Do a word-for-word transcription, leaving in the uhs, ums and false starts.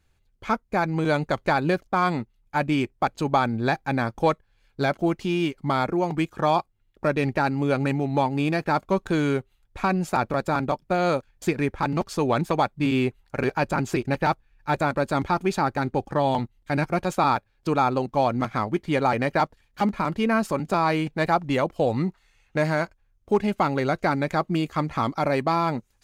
พรรคการเมืองกับการเลือกตั้งอดีตปัจจุบันและอนาคตและผู้ที่มาร่วมวิเคราะห์ประเด็นการเมืองในมุมมองนี้นะครับก็คือท่านศาสตราจารย์ดร.สิริพันธ์นกสวนสวัสดีหรืออาจารย์สินะครับอาจารย์ประจำภาควิชาการปกครองคณะรัฐศาสตร์จุฬาลงกรณ์มหาวิทยาลัยนะครับคำถามที่น่าสนใจนะครับเดี๋ยวผมนะฮะพูดให้ฟังเลยละกันนะครับมีคำถามอะไรบ้าง